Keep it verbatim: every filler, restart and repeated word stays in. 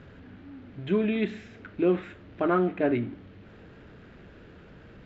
Julious loves Panang Curry